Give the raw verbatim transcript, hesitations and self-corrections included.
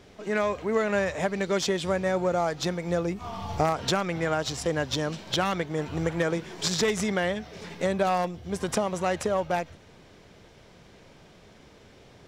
You know, we were in a heavy negotiation right now with uh, Jim McNeely, uh, John McNeely, I should say, not Jim, John McNeely, which is Jay-Z man, and um, Mister Thomas Lytle back